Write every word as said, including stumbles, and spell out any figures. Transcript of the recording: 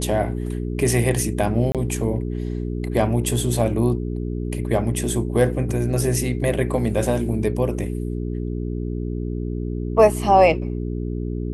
mucha, que se ejercita mucho, que cuida mucho su salud, que cuida mucho su cuerpo. Entonces no sé si me recomiendas algún deporte. Pues a ver.